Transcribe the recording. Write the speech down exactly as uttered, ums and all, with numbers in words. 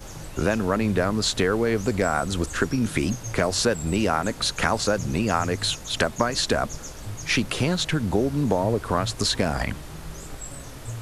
Then running down the stairway of the gods with tripping feet, Chalcedony, onyx, Chalcedony, onyx, step by step, she cast her golden ball across the sky.